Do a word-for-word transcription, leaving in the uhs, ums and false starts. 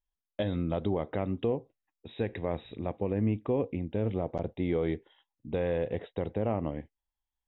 En la dua kanto sekvas la polemiko inter la partioj de eksterteranoj.